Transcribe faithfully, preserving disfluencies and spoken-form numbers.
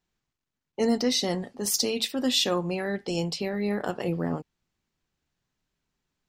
In addition, the stage for the show mirrored the interior of a roundhouse.